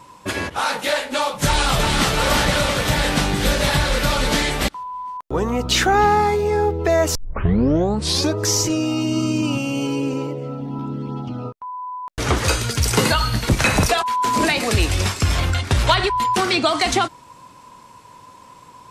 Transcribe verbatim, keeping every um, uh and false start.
When you try your best, won't succeed. Stop, stop playing with me. Why you with me? Go get your